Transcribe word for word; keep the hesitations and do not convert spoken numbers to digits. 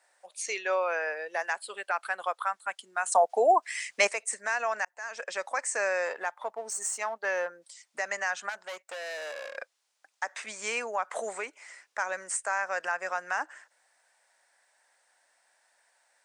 tu sais, là, euh, la nature est en train de reprendre tranquillement son cours. Mais effectivement, là, on attend. Je, je crois que ce, la proposition de, d'aménagement devait être euh, appuyée ou approuvée par le ministère de l'Environnement.